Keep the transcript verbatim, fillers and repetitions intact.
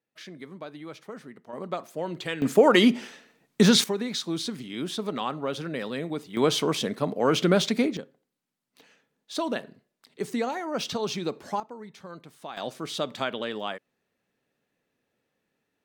given by the U S Treasury Department about Form ten forty is this for the exclusive use of a non-resident alien with U S source income or his domestic agent. So then, if the I R S tells you the proper return to file for Subtitle A liability,